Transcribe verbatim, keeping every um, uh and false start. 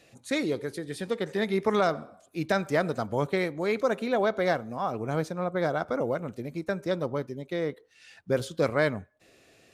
Sí, yo, yo siento que él tiene que ir por la... ir tanteando. Tampoco es que voy a ir por aquí y la voy a pegar. No, algunas veces no la pegará, pero bueno, él tiene que ir tanteando, pues tiene que ver su terreno.